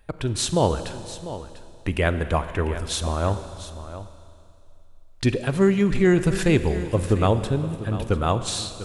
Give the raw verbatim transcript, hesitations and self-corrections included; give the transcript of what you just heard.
Captain Smollett, began the doctor with a smile, did ever you hear the fable of the mountain and the mouse?